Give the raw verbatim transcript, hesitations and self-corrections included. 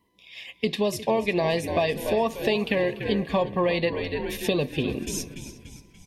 It was organized by Forthinker Incorporated Philippines.